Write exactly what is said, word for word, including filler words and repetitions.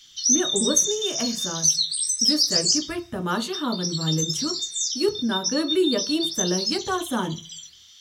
مےٚ اوس نہٕ یہ احساس ز سڑکہ پیٹھ تماشہِ ہاون والٮ۪ن چھُ یُتھ ناقابل یقین صلٲحیت آسان۔